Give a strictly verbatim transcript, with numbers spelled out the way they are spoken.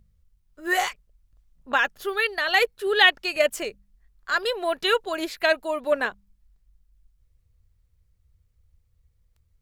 বাথরুমের নালায় চুল আটকে গেছে। আমি মোটেও পরিষ্কার করব না।